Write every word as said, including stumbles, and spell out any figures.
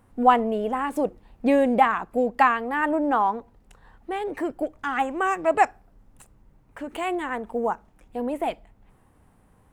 วันนี้ล่าสุดยืนด่ากูกลางหน้ารุ่นน้องแม่งคือกูอายมากแล้วแบบคือแค่งานกูอะยังไม่เสร็จ